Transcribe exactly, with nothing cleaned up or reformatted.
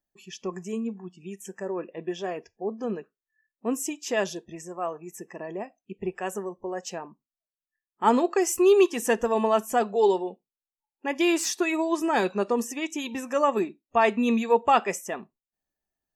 что где-нибудь вице-король обижает подданных, он сейчас же призывал вице-короля и приказывал палачам: «А ну-ка, снимите с этого молодца голову! Надеюсь, что его узнают на том свете и без головы, по одним его пакостям!»